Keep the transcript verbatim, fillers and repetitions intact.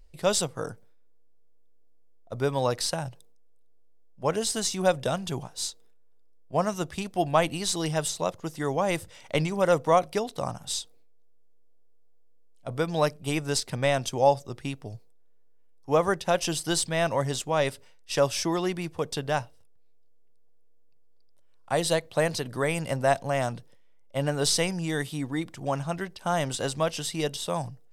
because of her. Abimelech said, "What is this you have done to us? One of the people might easily have slept with your wife, and you would have brought guilt on us." Abimelech gave this command to all the people, "Whoever touches this man or his wife shall surely be put to death." Isaac planted grain in that land, and in the same year he reaped one hundred times as much as he had sown.